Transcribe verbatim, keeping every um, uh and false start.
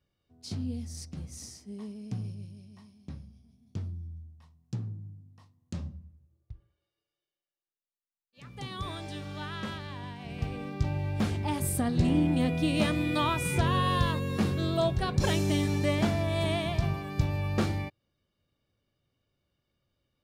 te esquecer. E até onde vai essa linha que é nossa, louca pra entender?